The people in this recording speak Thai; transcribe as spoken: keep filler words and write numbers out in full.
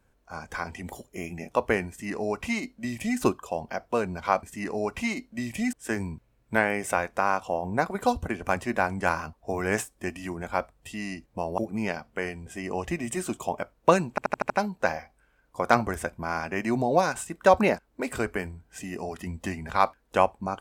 ทางทีมคุกเองเนี่ยก็เป็น ซี อี โอ ที่ดีที่สุดของ Apple นะครับ ซี อี โอ ที่ดีที่ซึ่งในสายตาของนักวิเคราะห์ผลิตภัณฑ์ชื่อดังอย่าง Horace Dediu นะครับที่มองว่าคุกเนี่ยเป็น ซี อี โอ ที่ดีที่สุดของ Apple ตั้งแต่ก่อตั้งบริษัทมา Dediu มองว่า Steve Jobs เนี่ยไม่เคยเป็น ซี อี โอ จริงๆนะครับจ็อบมัก